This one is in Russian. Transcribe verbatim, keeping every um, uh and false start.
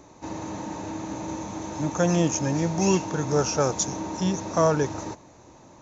ну конечно не будет приглашаться и алек